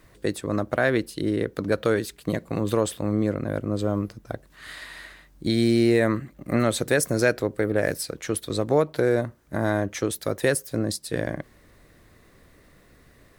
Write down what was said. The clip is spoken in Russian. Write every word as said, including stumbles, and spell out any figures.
успеть его направить и подготовить к некому взрослому миру, наверное, назовем это так. И, ну, соответственно, из-за этого появляется чувство заботы, чувство ответственности.